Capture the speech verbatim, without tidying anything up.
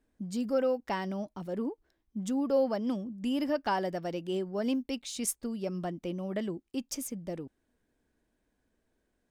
Jigoro Kano ಅವರು ಜೂಡೋವನ್ನು ದೀರ್ಘಕಾಲದವರೆಗೆ Olympic ಶಿಸ್ತು ಎಂಬಂತೆ ನೋಡಲು ಇಚ್ಛಿಸಿದ್ದರು.